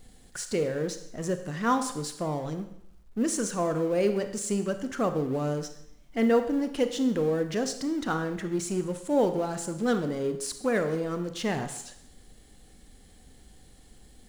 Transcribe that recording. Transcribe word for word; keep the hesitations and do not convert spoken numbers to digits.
Stairs, as if the house was falling. Missus Hardaway went to see what the trouble was, and opened the kitchen door just in time to receive a full glass of lemonade squarely on the chest.